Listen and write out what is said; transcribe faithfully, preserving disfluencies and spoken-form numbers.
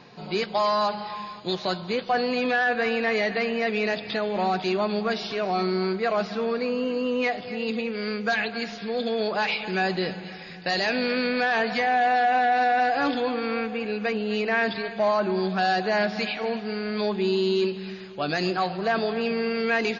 مصدقا لما بين يدي من التوراة ومبشرا برسول يأتي من بعد اسمه أحمد فلما جاءهم بالبينات قالوا هذا سحر مبين ومن أظلم ممن